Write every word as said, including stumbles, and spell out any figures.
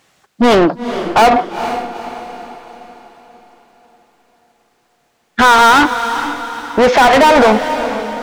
हम्म। अब हाँ हाँ, ये सारे डाल दो।